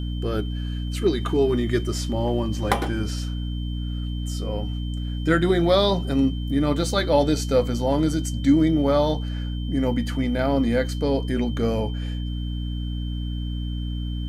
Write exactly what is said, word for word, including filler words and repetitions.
But it's really cool when you get the small ones like this. So they're doing well, and you know, just like all this stuff, as long as it's doing well, you know, between now and the expo, it'll go.